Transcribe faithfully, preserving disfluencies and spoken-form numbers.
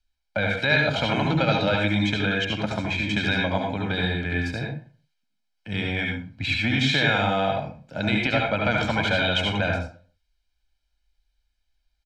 ההבדל, עכשיו אני לא מדבר על דרייבינים של שנות ה-חמישים, שזה עם הרמקול בזה, בשביל שה... אני הייתי רק ב-אלפיים וחמש, היה להשוות לאז.